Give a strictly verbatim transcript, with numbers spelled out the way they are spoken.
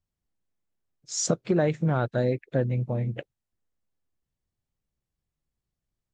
सबकी लाइफ में आता है एक टर्निंग पॉइंट।